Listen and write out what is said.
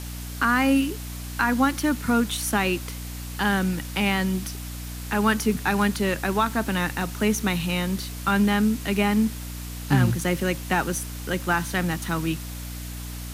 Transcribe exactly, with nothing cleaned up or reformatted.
I I want to approach sight, um, and I want to I want to I walk up and I, I'll place my hand on them again, because um, mm-hmm. I feel like that was like last time. That's how we